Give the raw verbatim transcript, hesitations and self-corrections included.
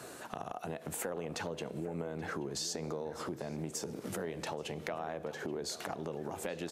uh, a fairly intelligent woman who is single, who then meets a very intelligent guy, but who has got little rough edges